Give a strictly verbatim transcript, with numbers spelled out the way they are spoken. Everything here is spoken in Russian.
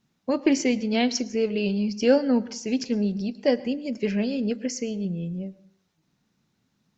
Мы присоединяемся к заявлению, сделанному представителем Египта от имени Движения неприсоединения.